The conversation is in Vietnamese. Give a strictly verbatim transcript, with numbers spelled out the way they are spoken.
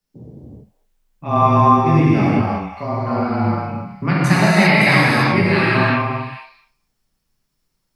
Ờ, cái gì nhỉ? Còn uh, matcha latte thì sao? Bạn biết làm không?